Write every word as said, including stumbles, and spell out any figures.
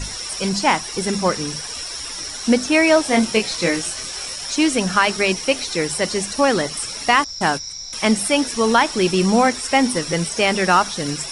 in check is important. Materials and fixtures. Choosing high-grade fixtures such as toilets, bathtubs, and sinks will likely be more expensive than standard options.